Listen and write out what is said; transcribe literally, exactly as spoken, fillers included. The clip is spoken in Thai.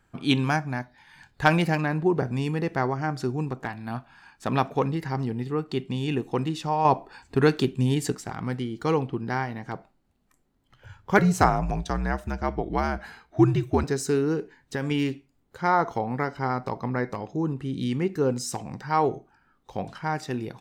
อินมากนักทั้งนี้ทั้งนั้นพูดแบบนี้ไม่ได้แปลว่าห้ามซื้อหุ้นประกันเนาะสำหรับคนที่ทำอยู่ในธุรกิจนี้หรือคนที่ชอบธุรกิจนี้ศึกษามาดีก็ลงทุนได้นะครับข้อที่สามของจอห์น เนฟนะครับบอกว่าหุ้นที่ควรจะซื้อจะมีค่าของราคาต่อกำไรต่อหุ้น พี อี ไม่เกินสองเท่าของค่าเฉลี่ย